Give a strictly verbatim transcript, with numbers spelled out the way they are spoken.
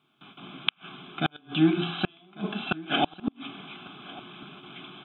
Gonna do the same with the three thousand.